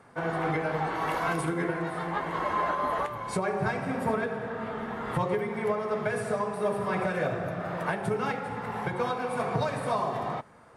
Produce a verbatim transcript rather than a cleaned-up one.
So I thank him for it, for giving me one of the best songs of my career. And tonight, because it's a boy song,